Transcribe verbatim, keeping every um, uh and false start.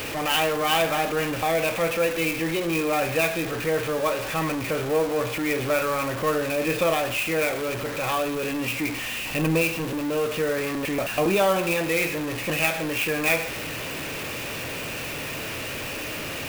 When I arrive, I bring the fire. That part's right. They, they're getting you uh, exactly prepared for what is coming because World War Three is right around the corner. And I just thought I'd share that really quick to Hollywood industry and the Masons and the military industry. Uh, we are in the end days, and it's going to happen this year next.